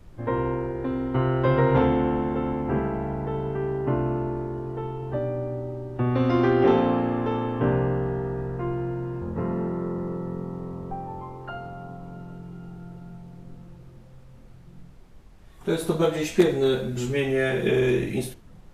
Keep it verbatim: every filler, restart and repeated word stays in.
To jest to bardziej śpiewne brzmienie instrumentu.